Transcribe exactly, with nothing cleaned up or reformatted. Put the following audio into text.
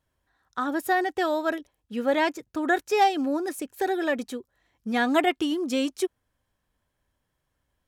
അവസാനത്തെ ഓവറിൽ യുവരാജ് തുടർച്ചയായി മൂന്ന് സിക്സറുകൾ അടിച്ചു. ഞങ്ങടെ ടീം ജയിച്ചു.